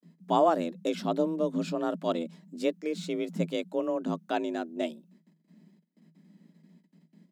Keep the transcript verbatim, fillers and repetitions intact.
পাওয়ারের এই সদম্ভ ঘোষণার পরে জেটলির শিবির থেকে কোনো ঢক্কানিনাদ নেই।